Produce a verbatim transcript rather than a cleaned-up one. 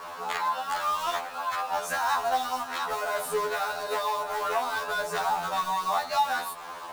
زهرا یا رسول الله برو همه زهرا یا رسول